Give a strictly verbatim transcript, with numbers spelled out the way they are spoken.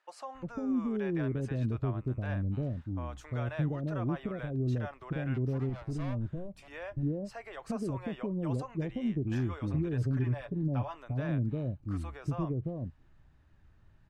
여성들에 대한 메시지도 나왔는데 음. 어, 중간에 울트라 바이올렛이라는 노래를 부르면서 뒤에 세계 역사성의 여, 여성들이 주요 여성들의 스크린에 나왔는데 그 속에서